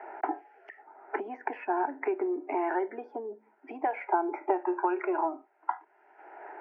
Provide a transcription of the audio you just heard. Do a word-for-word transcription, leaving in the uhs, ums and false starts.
Dies geschah gegen erheblichen Widerstand der Bevölkerung.